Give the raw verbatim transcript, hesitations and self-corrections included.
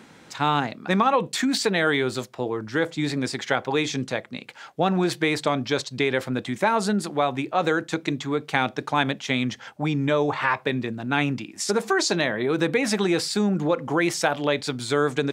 time. They modeled two scenarios of polar drift using this extrapolation technique. One was based on just data from the two thousands, while the other took into account the climate change we know happened in the nineties. For the first scenario, they basically assumed what GRACE satellites observed in the